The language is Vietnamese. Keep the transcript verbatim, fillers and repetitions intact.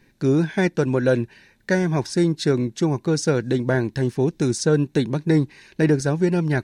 Cứ hai tuần một lần, các em học sinh trường Trung học cơ sở Đình Bàng, thành phố Từ Sơn, tỉnh Bắc Ninh lại được giáo viên âm nhạc